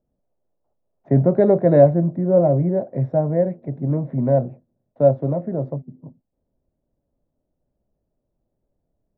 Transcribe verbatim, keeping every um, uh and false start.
Siento que lo que le da sentido a la vida es saber que tiene un final. O sea, suena filosófico.